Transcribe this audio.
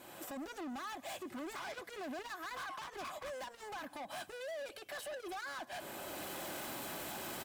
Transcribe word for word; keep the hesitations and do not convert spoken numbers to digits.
fondo del mar y puede hacer lo que le dé la gana, padre. ¡Dame un barco! ¡Mire, qué casualidad!